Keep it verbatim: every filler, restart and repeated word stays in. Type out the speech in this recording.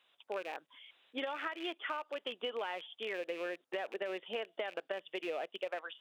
for them. You know, how do you top what they did last year? They were that that was hands down the best video I think I've ever